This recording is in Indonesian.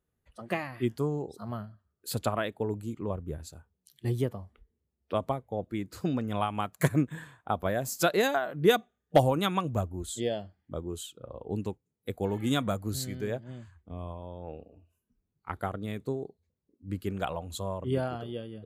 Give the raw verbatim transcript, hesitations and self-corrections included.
Cengkeh. Itu sama. Secara ekologi luar biasa. Nah iya toh. Apa kopi itu menyelamatkan apa ya? Ya dia pohonnya memang bagus. Iya. Bagus uh, untuk ekologinya bagus hmm, gitu ya. Hmm. Uh, akarnya itu bikin nggak longsor. Iya gitu. Iya iya.